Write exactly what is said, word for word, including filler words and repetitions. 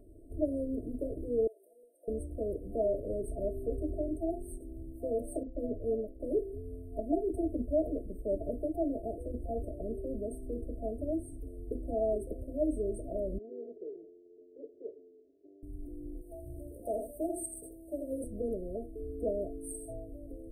can get you point, there is a photo contest for something in pink. I've never taken part in it before, but I think I might actually try to enter this photo contest because the prizes are amazing. The first prize winner gets